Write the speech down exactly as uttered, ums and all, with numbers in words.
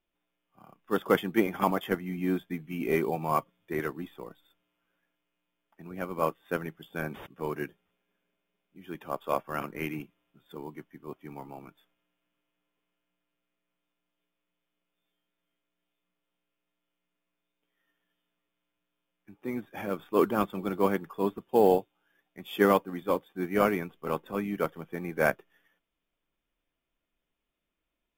Uh, first question being, how much have you used the V A O M O P data resource? And we have about seventy percent voted. Usually tops off around eighty, so we'll give people a few more moments. And things have slowed down, so I'm going to go ahead and close the poll and share out the results to the audience, but I'll tell you, Doctor Matheny, that